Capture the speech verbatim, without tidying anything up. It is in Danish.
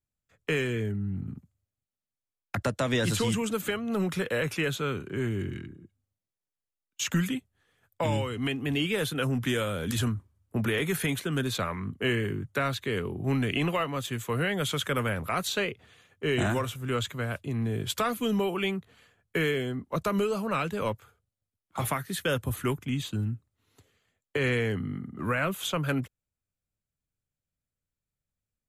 Øhm, der, der vil jeg I altså to tusind og femten, sige... hun erklærer sig øh, skyldig, og, mm. men, men ikke er sådan, at hun bliver ligesom... Hun bliver ikke fængslet med det samme. Øh, der skal jo, hun indrømmer til forhøring, og så skal der være en retssag, øh, ja. hvor der selvfølgelig også skal være en øh, strafudmåling. Øh, og der møder hun aldrig op. Har faktisk været på flugt lige siden. Øh, Ralph, som han